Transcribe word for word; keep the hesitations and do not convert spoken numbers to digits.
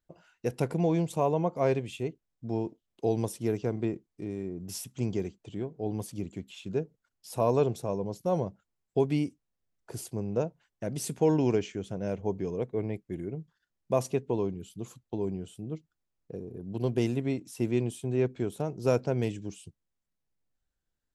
Ya takıma uyum sağlamak ayrı bir şey. Bu olması gereken bir e, disiplin gerektiriyor. Olması gerekiyor kişide. Sağlarım sağlamasını ama hobi kısmında ya bir sporla uğraşıyorsan eğer hobi olarak örnek veriyorum. Basketbol oynuyorsundur, futbol oynuyorsundur. E, bunu belli bir seviyenin üstünde yapıyorsan zaten mecbursun.